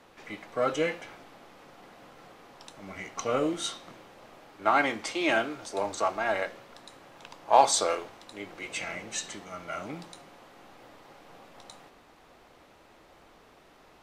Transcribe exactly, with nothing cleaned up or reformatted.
Repeat the project. I'm going to hit close. nine and ten, as long as I'm at it, also need to be changed to unknown.